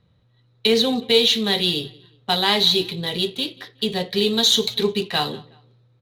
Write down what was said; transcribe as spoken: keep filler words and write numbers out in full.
És un peix marí, pelàgic-nerític i de clima subtropical.